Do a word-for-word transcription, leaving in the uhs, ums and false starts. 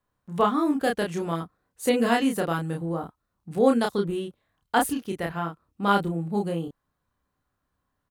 وہاں ان کا ترجمہ سنگھالی زبان میں ہوا وہ نقل بھی اصل کی طرح معدوم ہو گئیں ۔